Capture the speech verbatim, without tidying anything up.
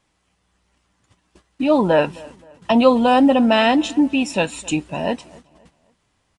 You'll live, and you'll learn that a man shouldn't be so stupid.